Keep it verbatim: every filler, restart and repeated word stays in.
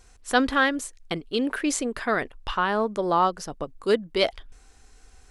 Sometimes an increasing current piled the logs up a good bit.